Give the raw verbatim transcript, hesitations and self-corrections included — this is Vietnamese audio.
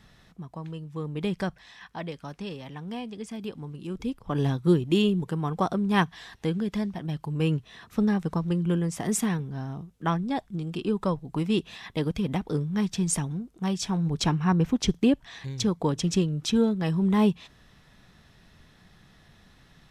mà Quang Minh vừa mới đề cập, để có thể lắng nghe những cái giai điệu mà mình yêu thích hoặc là gửi đi một cái món quà âm nhạc tới người thân bạn bè của mình. Phương Nga với Quang Minh luôn luôn sẵn sàng đón nhận những cái yêu cầu của quý vị để có thể đáp ứng ngay trên sóng, ngay trong một trăm hai mươi phút trực tiếp ừ. chiều của chương trình trưa ngày hôm nay.